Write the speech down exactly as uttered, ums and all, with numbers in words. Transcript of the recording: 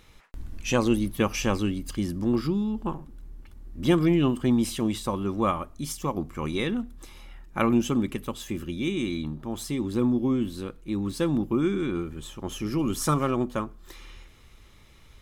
Chers auditeurs, chères auditrices, bonjour. Bienvenue dans notre émission Histoire de voir, Histoire au pluriel. Alors nous sommes le quatorze février et une pensée aux amoureuses et aux amoureux en ce jour de Saint-Valentin.